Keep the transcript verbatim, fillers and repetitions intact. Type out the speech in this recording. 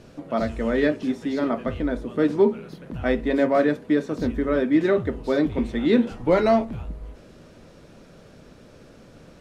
para que vayan y sigan la página de su Facebook. Ahí tiene varias piezas en fibra de vidrio que pueden conseguir. Bueno,